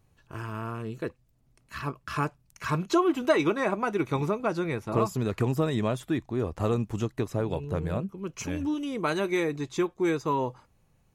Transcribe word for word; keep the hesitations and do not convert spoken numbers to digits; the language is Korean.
아, 그러니까 가, 가, 감점을 준다 이거네 한마디로 경선 과정에서. 그렇습니다. 경선에 임할 수도 있고요. 다른 부적격 사유가 없다면. 음, 그러면 충분히 네. 만약에 이제 지역구에서